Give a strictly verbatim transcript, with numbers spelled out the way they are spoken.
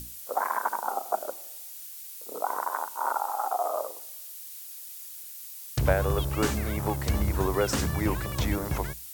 Battle of good and evil, Knievel, arrested wheel, congealing for